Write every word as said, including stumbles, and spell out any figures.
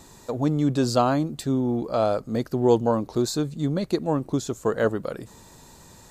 When you design to uh, make the world more inclusive, you make it more inclusive for everybody.